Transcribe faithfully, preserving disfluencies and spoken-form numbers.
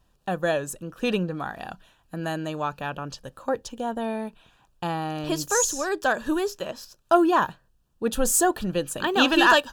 a rose, including DeMario. And then they walk out onto the court together. And his first words are, "Who is this?" Oh, yeah. Which was so convincing. I know. Even He's at- like,